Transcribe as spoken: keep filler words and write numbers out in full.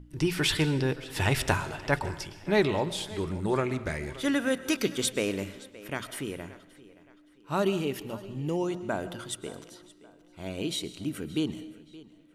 Die verschillende vijf talen, daar komt hij. Nederlands door Noralie Beijer. Zullen we tikkertje spelen? Vraagt Vera. Harry heeft nog nooit buiten gespeeld. Hij zit liever binnen.